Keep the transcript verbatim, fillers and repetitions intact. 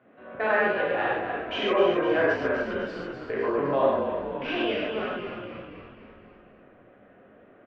God, I hate that guy. She opened the text messages. They were from Mom. Hey, everyone.